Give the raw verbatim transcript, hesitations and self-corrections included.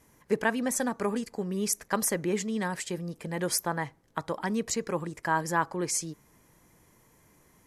Vypravíme se na prohlídku míst, kam se běžný návštěvník nedostane, a to ani při prohlídkách zákulisí.